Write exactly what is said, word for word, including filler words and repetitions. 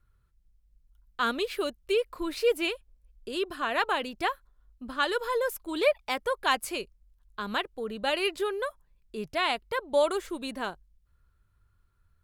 আমি সত্যিই খুশি যে এই ভাড়া বাড়িটা ভালো ভালো স্কুলের এত কাছে। আমার পরিবারের জন্য এটা একটা বড় সুবিধা।